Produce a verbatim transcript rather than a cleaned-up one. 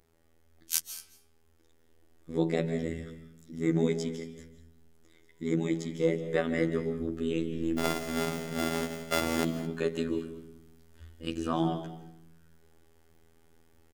Vocabulaire. Les mots étiquettes. Les mots étiquettes permettent de regrouper les mots ou catégories. Exemple.